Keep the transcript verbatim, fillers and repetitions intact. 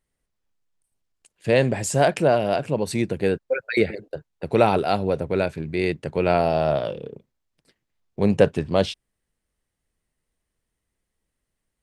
فاهم؟ بحسها اكله اكله بسيطه كده، تاكلها في اي حته، تاكلها على القهوه، تاكلها في البيت، تاكلها وانت بتتمشى.